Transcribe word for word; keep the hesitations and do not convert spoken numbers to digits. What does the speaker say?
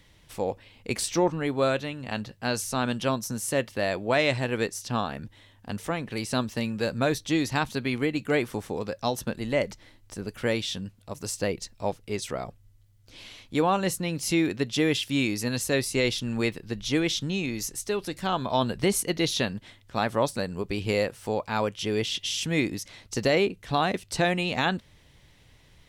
for extraordinary wording and, as Simon Johnson said there, way ahead of its time, and frankly something that most Jews have to be really grateful for, that ultimately led to the creation of the State of Israel. You are listening to The Jewish Views in association with The Jewish News. Still to come on this edition, Clive Roslin will be here for our Jewish Schmooze. Today, Clive, Tony and